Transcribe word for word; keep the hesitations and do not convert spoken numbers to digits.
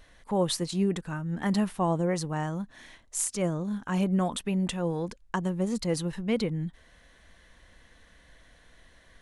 Course that you'd come, and her father as well. Still, I had not been told other visitors were forbidden.